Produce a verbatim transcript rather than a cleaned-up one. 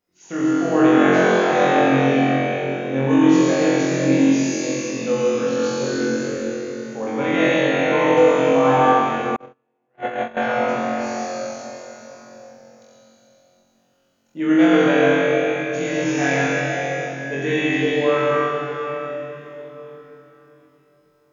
through forty, actually ten maybe, and then we'll be spending two weeks in those verses thirty through forty. But again, you can go to twenty-five and grab context. You remember that Jesus had the day before